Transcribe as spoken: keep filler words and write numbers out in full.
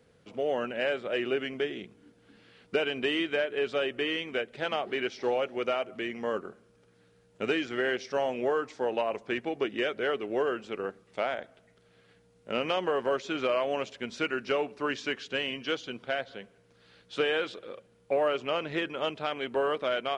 was born as a living being. That indeed that is a being that cannot be destroyed without it being murder. Now these are very strong words for a lot of people, but yet they're the words that are fact. And a number of verses that I want us to consider, Job three sixteen, just in passing, says, "Or as an unhidden, untimely birth I had not